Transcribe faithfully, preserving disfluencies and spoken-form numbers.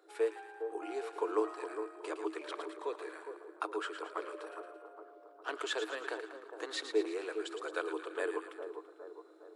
φέρει πολύ ευκολότερα και αποτελεσματικότερα από όσο ήταν παλιότερα. Αν και ο Σαρβένκα δεν συμπεριέλαβε στον κατάλογο των έργων του